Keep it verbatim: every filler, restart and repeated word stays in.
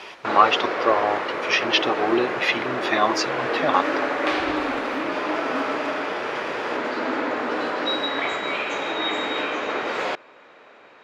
meistert er die verschiedensten Rollen in Film, Fernsehen und Theater.